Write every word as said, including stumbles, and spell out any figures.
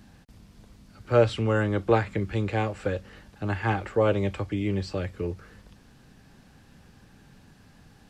A person wearing a black and pink outfit and a hat riding atop a unicycle.